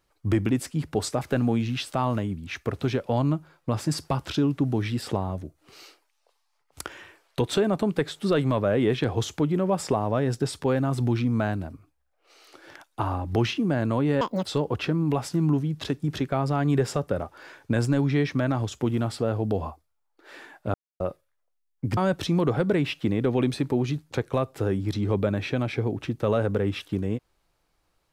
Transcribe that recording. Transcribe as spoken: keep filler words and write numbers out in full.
biblických postav ten Mojžíš stál nejvýš, protože on vlastně spatřil tu boží slávu. To, co je na tom textu zajímavé, je, že Hospodinova sláva je zde spojená s božím jménem. A boží jméno je něco, o čem vlastně mluví třetí přikázání desatera. Nezneužiješ jména Hospodina svého Boha. Když máme přímo do hebrejštiny, dovolím si použít překlad Jiřího Beneše, našeho učitele hebrejštiny.